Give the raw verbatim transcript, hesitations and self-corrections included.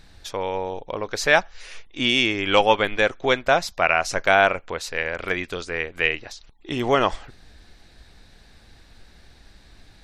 o, o lo que sea, y luego vender cuentas para sacar pues eh, réditos de, de ellas. Y bueno,